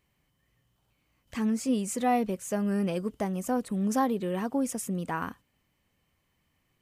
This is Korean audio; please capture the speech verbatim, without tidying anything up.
당시 이스라엘 백성은 애굽 땅에서 종살이를 하고 있었습니다.